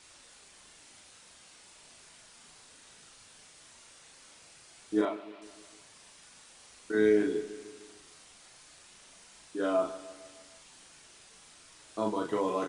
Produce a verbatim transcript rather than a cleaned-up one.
Yeah. Really? Yeah. Oh my god,